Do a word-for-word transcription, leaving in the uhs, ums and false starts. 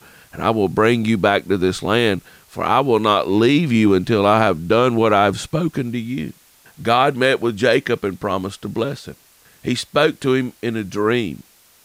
and I will bring you back to this land, for I will not leave you until I have done what I have spoken to you." God met with Jacob and promised to bless him. He spoke to him in a dream.